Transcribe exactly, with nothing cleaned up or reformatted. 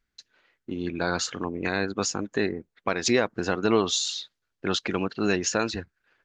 y la gastronomía es bastante parecida a pesar de los, de los kilómetros de distancia.